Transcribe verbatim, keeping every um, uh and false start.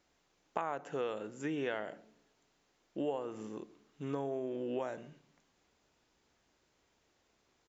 But there was no one.